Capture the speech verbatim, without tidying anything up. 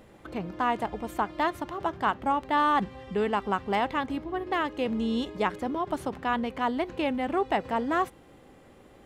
แข็งตายจากอุปสรรคด้านสภาพอากาศรอบด้านโดยหลักๆแล้วทางทีมผู้พัฒนาเกมนี้อยากจะมอบประสบการณ์ในการเล่นเกมในรูปแบบการล่า